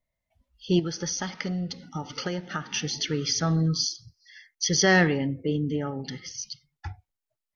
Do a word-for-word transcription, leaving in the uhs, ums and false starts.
He was the second of Cleopatra's three sons, Caesarion being the oldest.